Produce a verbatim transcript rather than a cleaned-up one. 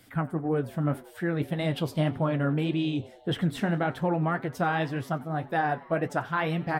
comfortable with from a purely financial standpoint, or maybe there's concern about total market size or something like that, but it's a high impact